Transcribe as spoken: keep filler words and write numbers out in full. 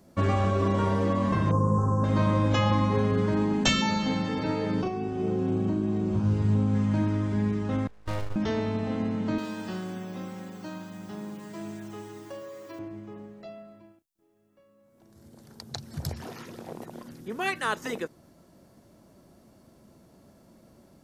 You might not think of